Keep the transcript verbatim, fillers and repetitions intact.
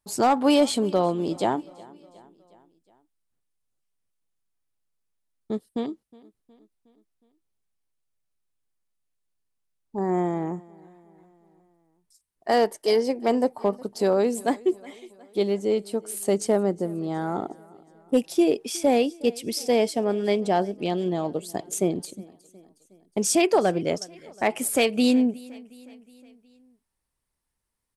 Bu yaşımda olmayacağım. Hı hı. Ha. Evet, gelecek beni de korkutuyor o yüzden. Geleceği çok seçemedim ya. Peki şey, geçmişte yaşamanın en cazip yanı ne olur sen, senin için? Hani şey de olabilir. Belki sevdiğin